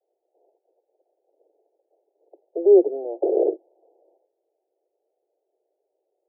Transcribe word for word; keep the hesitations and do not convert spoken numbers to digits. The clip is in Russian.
Верь мне.